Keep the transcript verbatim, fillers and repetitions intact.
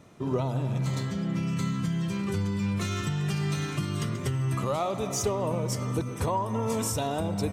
Right. Crowded stores, the corner Santa